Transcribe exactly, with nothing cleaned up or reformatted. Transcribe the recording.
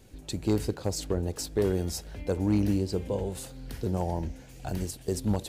to give the customer an experience that really is above the norm and is, is much